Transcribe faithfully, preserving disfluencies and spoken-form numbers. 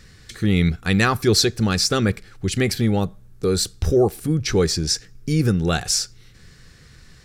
cream, I now feel sick to my stomach, which makes me want those poor food choices even less.